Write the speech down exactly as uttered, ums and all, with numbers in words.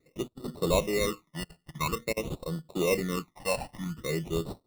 to collaborate with developers and coordinate crafting pages